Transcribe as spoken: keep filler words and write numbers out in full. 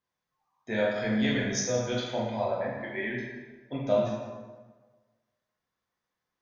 Der Premierminister wird vom Parlament gewählt und dann